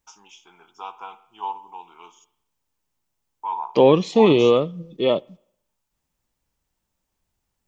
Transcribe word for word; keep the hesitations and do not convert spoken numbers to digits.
mi işlenir? Zaten yorgun oluyoruz falan. Doğru O söylüyor. açıdan Ya